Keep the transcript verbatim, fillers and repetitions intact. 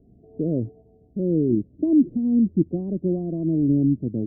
So, hey, sometimes you gotta go out on a limb for the